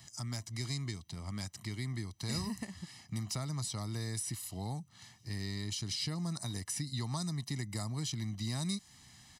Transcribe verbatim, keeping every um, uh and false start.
המאתגרים ביותר, המאתגרים ביותר, נמצא למשל ספרו של שרמן אלכסי, יומן אמיתי לגמרי של אינדיאני,